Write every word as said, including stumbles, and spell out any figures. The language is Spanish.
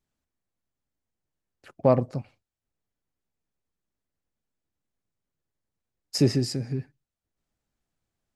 Cuarto. Sí, sí, sí, sí.